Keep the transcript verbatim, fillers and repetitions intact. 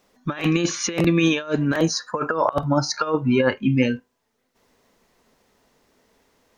My niece sent me a nice photo of Moscow via email.